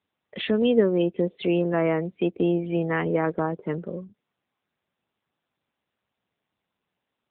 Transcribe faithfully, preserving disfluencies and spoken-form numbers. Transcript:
Show me the way to Sri Layan Siddhi Vinayaga Temple.